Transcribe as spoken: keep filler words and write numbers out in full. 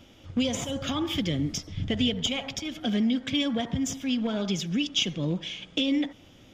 We are so confident that the objective of a nuclear weapons-free world is reachable in